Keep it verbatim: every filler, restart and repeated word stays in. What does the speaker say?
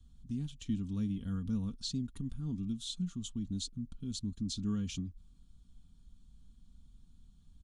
The attitude of Lady Arabella seemed compounded of social sweetness and personal consideration.